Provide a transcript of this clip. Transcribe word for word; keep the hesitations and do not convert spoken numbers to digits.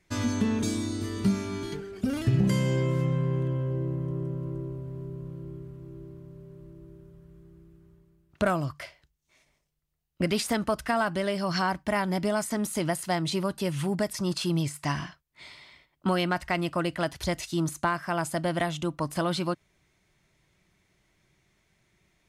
Prolog. Když jsem potkala Billyho Harpera, nebyla jsem si ve svém životě vůbec ničím jistá. Moje matka několik let předtím spáchala sebevraždu po celoživotní